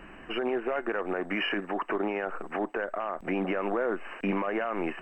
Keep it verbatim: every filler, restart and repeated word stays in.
że nie zagra w najbliższych dwóch turniejach W T A w Indian Wells i Miami